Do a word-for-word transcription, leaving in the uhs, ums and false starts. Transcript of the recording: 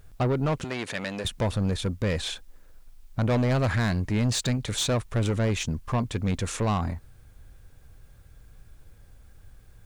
I would not leave him in this bottomless abyss, and on the other hand the instinct of self-preservation prompted me to fly.